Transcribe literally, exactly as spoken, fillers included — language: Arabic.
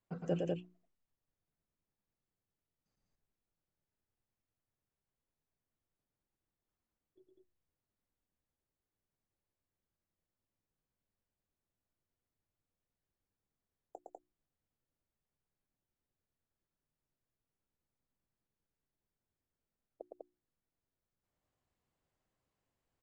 اكتر.